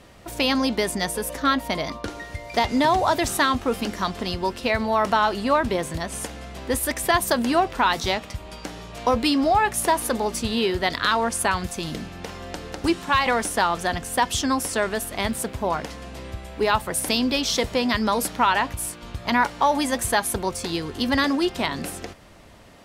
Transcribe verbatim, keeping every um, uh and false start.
Family business is confident that no other soundproofing company will care more about your business, the success of your project, or be more accessible to you than our sound team. We pride ourselves on exceptional service and support. We offer same-day shipping on most products and are always accessible to you, even on weekends.